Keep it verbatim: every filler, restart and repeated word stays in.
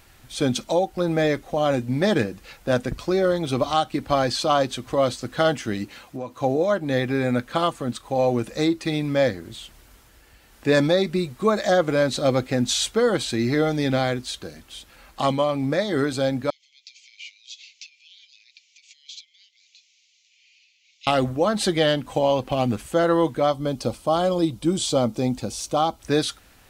Since Oakland Mayor Kwan admitted that the clearings of occupied sites across the country were coordinated in a conference call with eighteen mayors, there may be good evidence of a conspiracy here in the United States among mayors and government officials to violate the First Amendment. I once again call upon the federal government to finally do something to stop this